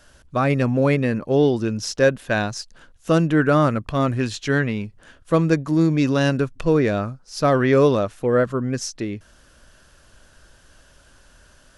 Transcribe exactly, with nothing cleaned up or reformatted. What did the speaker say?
Wainamoinen, old and steadfast, thundered on upon his journey from the gloomy land of Pohja, Sariola forever misty.